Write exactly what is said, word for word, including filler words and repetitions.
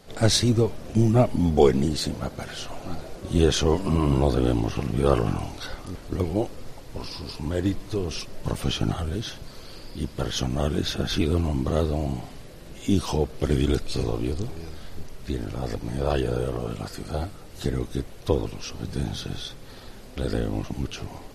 Ha sido una buenísima persona y eso no debemos olvidarlo nunca. Luego, por sus méritos profesionales y personales, ha sido nombrado hijo predilecto de Oviedo, tiene la medalla de oro de la ciudad. Creo que todos los ovetenses le debemos mucho.